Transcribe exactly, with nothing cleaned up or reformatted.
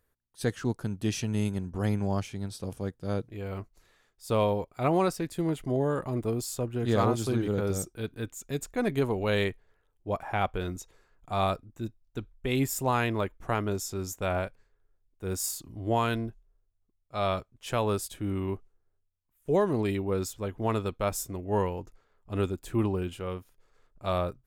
sexual conditioning and brainwashing and stuff like that. Yeah. So I don't want to say too much more on those subjects, yeah, honestly, because it, it, it's it's going to give away what happens. Uh, the the baseline like premise is that this one uh, cellist who formerly was like one of the best in the world under the tutelage of uh,